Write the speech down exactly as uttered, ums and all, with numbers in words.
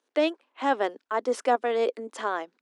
Thank heaven I discovered it in time.